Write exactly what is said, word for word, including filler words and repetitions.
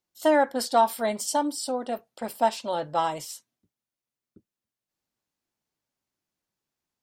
Therapist offering some sort of professional advice.